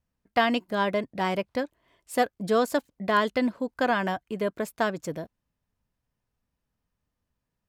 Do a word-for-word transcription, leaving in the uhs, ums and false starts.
Botanic garden director sir Joseph Dalton ഹൂക്കറാണ് ഇത് പ്രസ്താവിച്ചത്.